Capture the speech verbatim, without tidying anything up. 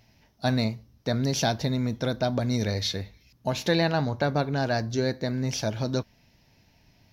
અને તેમની સાથેની મિત્રતા બની રહેશે. ઓસ્ટ્રેલિયાના મોટાભાગના રાજ્યોએ તેમની સરહદો